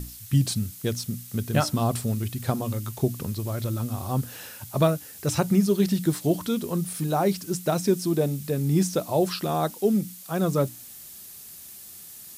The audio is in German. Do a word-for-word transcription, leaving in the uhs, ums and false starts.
bieten, jetzt mit dem ja. Smartphone durch die Kamera geguckt und so weiter, langer Arm. Aber das hat nie so richtig gefruchtet und vielleicht ist das jetzt so der, der nächste Aufschlag, um einerseits